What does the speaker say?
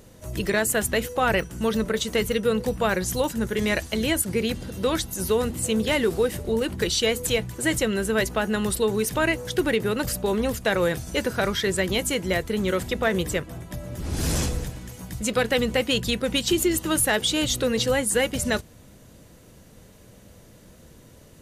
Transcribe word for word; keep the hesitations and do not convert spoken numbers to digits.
Игра «Составь пары». Можно прочитать ребенку пары слов, например, лес, гриб, дождь, зонт, семья, любовь, улыбка, счастье. Затем называть по одному слову из пары, чтобы ребенок вспомнил второе. Это хорошее занятие для тренировки памяти. Департамент опеки и попечительства сообщает, что началась запись на